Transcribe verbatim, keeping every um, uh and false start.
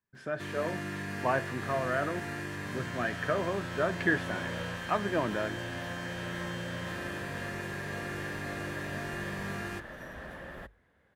Success Show, live from Colorado, with my co-host Doug Kirstein. How's it going, Doug?